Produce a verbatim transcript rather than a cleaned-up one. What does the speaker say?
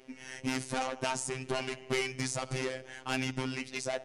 He felt that symptomic pain disappear, and he believes it's a